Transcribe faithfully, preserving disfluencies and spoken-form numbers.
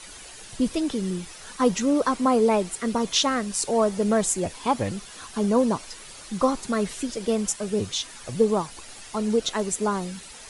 Bethinkingly, I drew up my legs, and by chance, or the mercy of heaven, I know not, got my feet against a ridge of the rock on which I was lying,